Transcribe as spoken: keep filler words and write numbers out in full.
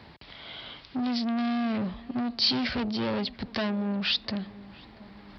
Не знаю, ну тихо делать, потому что...